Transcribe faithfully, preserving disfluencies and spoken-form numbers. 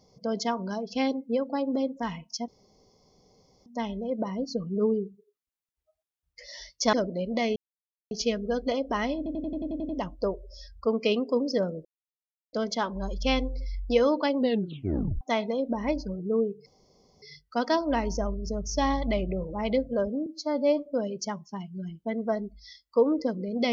Tôn Trọng ngợi khen, nhiễu quanh bên phải, chắp tay lễ bái rồi lui. Trọng thượng đến đây, chiêm ngưỡng lễ bái, đọc tụng, cung kính cúng dường. Tôn Trọng ngợi khen, nhiễu quanh bên tay lễ bái rồi lui. Có các loài rồng dược xa đầy đủ oai đức lớn, cho đến người chẳng phải người, vân vân cũng thường đến đây